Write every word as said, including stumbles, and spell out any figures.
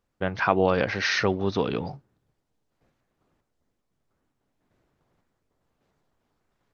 这边差不多也是十五左右。